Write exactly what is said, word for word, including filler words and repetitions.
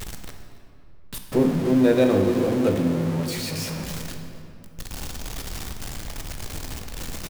Bu, bu neden olur onu da bilmiyorum açıkçası.